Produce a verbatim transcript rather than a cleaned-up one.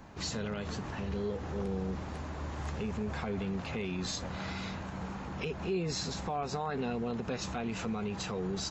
accelerator pedal or even coding keys. It is, as far as I know, one of the best value for money tools.